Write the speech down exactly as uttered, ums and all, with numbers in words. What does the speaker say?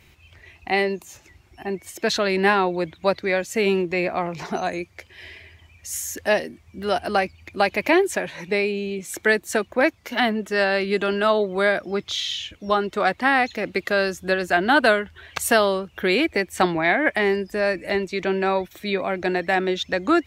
and and especially now with what we are seeing, they are like uh, like like a cancer. They spread so quick, and uh, you don't know where which one to attack, because there is another cell created somewhere, and uh, and you don't know if you are gonna damage the good